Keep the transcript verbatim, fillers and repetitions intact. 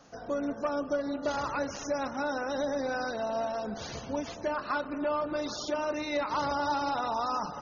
والفضل باع السهم واستحب نوم الشريعة